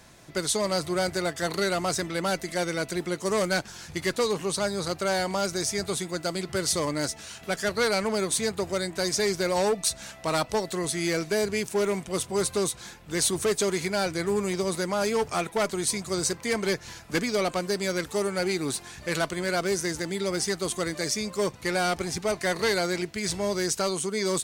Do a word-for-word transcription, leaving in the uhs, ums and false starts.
personas durante la carrera más emblemática de la Triple Corona y que todos los años atrae a más de ciento cincuenta mil personas. La carrera número ciento cuarenta y seis del Oaks para potros y el Derby fueron pospuestos de su fecha original del uno y dos de mayo al cuatro y cinco de septiembre debido a la pandemia del coronavirus. Es la primera vez desde mil novecientos cuarenta y cinco que la principal carrera del hipismo de Estados Unidos